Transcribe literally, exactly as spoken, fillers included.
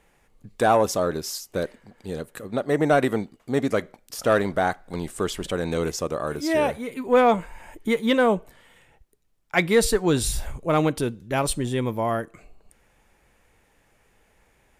Dallas artists that, you know, not, maybe not even, maybe like starting back when you first were starting to notice other artists yeah, here? Yeah, well, you, you know, I guess it was when I went to Dallas Museum of Art.